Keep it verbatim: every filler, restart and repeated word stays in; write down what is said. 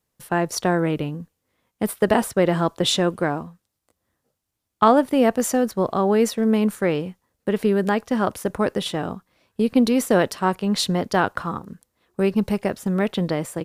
five-star rating. It's the best way to help the show grow. All of the episodes will always remain free, but if you would like to help support the show, you can do so at talking schmidt dot com, where you can pick up some merchandise like